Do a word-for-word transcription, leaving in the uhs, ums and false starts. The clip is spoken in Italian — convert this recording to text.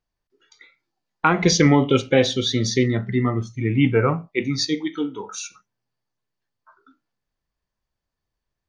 Anche se molto spesso si insegna prima lo stile libero ed in seguito il dorso.